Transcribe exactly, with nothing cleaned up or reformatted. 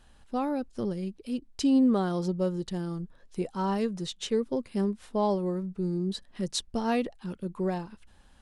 Far up the lake, eighteen miles above the town, the eye of this cheerful camp follower of Boone's had spied out a graft.